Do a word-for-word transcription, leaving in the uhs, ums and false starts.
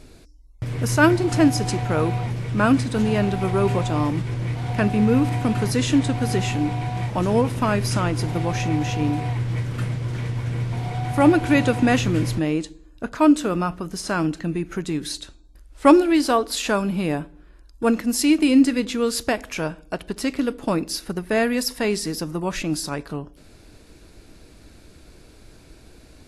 The sound intensity probe, mounted on the end of a robot arm, can be moved from position to position on all five sides of the washing machine. From a grid of measurements made, a contour map of the sound can be produced. From the results shown here, one can see the individual spectra at particular points for the various phases of the washing cycle.